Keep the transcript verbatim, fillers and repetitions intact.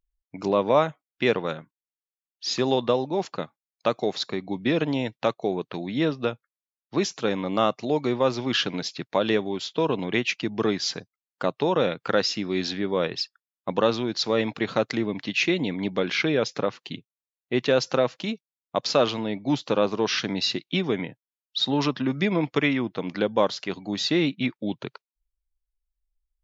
Глава первая. Село Долговка Таковской губернии такого-то уезда выстроено на отлогой возвышенности по левую сторону речки Брысы, которая, красиво извиваясь, образует своим прихотливым течением небольшие островки. Эти островки, обсаженные густо разросшимися ивами, служат любимым приютом для барских гусей и уток.